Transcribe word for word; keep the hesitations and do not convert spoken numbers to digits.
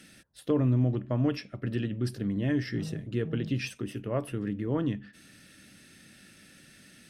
Стороны могут помочь определить быстро меняющуюся геополитическую ситуацию в регионе